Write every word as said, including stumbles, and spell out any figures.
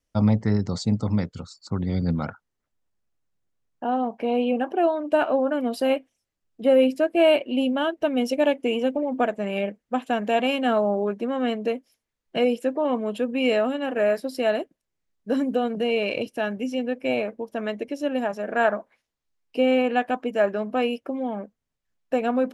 aproximadamente doscientos metros sobre el nivel del mar. Ah, ok. Y una pregunta, o bueno, no sé, yo he visto que Lima también se caracteriza como para tener bastante arena, o últimamente he visto como muchos videos en las redes sociales don- donde están diciendo que justamente que se les hace raro que la capital de un país como tenga muy